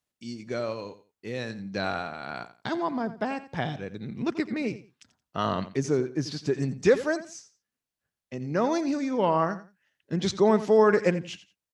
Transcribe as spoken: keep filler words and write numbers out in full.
you go and uh, I want my back patted and look at me. Um, it's a it's just an indifference and knowing who you are and just going forward and